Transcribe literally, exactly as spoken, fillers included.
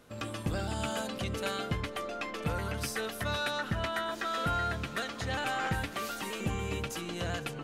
Tuhan kita bersefahaman menjadi titian